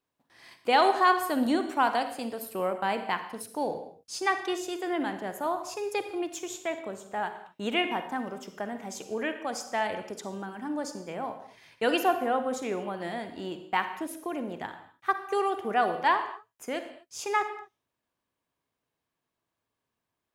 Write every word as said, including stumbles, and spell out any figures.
They'll have some new products in the store by back to school. 신학기 시즌을 맞아서 신제품이 출시될 것이다. 이를 바탕으로 주가는 다시 오를 것이다. 이렇게 전망을 한 것인데요. 여기서 배워보실 용어는 이 back to school입니다. 학교로 돌아오다, 즉 신학